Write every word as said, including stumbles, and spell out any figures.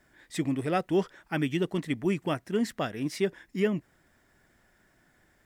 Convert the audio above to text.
Segundo o relator, a medida contribui com a transparência e amplia